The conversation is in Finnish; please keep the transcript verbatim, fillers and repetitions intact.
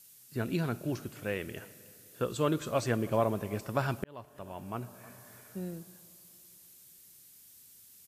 Siinä on ihana kuusikymmentä freimiä. Se, se on yksi asia, mikä varmaan tekee sitä vähän pelattavamman. Hmm.